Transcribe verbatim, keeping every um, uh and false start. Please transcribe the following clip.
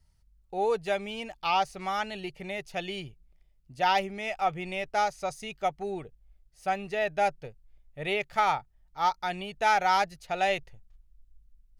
ओ ज़मीन आसमान लिखने छलीह, जाहिमे अभिनेता शशि कपूर, संजय दत्त, रेखा आ अनिता राज छलथि।